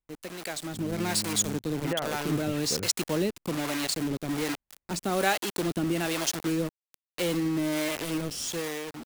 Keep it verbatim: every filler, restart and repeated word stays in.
de técnicas más modernas y sobre todo bueno, el alumbrado es, es tipo L E D, como venía siendo también hasta ahora y como también habíamos incluido en, eh, en los eh,